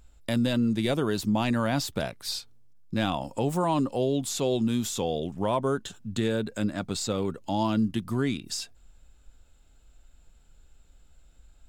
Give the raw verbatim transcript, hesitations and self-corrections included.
And then the other is Minor Aspects. Now, over on Old Soul, New Soul, Robert did an episode on degrees.